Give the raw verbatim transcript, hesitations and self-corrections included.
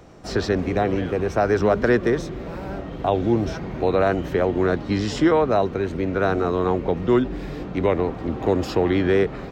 Se sentiran interessades o atretes, alguns podran fer alguna adquisició, d'altres vindran a donar un cop d'ull i bueno, consolide